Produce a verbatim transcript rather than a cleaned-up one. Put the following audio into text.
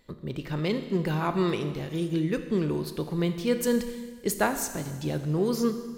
und Medikamentengaben in der Regel lückenlos dokumentiert sind, ist das bei den Diagnosen